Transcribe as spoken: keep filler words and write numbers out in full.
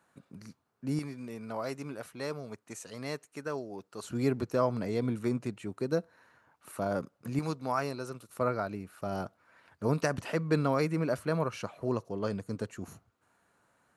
ليه إن النوعية دي من الأفلام ومن التسعينات كده، والتصوير بتاعه من أيام الفينتج وكده، فليه مود معين لازم تتفرج عليه. فلو انت بتحب النوعية دي من الأفلام أرشحهولك والله إنك انت تشوفه.